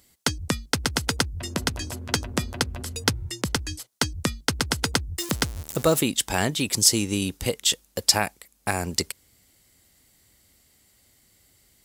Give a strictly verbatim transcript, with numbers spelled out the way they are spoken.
Above each pad you can see the pitch, attack and decay.